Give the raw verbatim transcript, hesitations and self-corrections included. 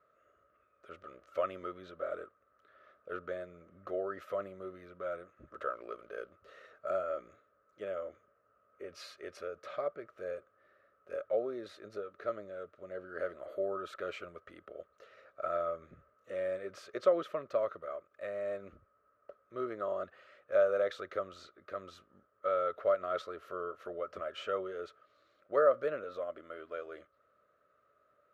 There's been funny movies about it. There's been gory, funny movies about it. Return of the Living Dead. Um, you know, it's it's a topic that that always ends up coming up whenever you're having a horror discussion with people. Um, and it's it's always fun to talk about. And moving on, uh, that actually comes comes uh, quite nicely for, for what tonight's show is. Where I've been in a zombie mood lately.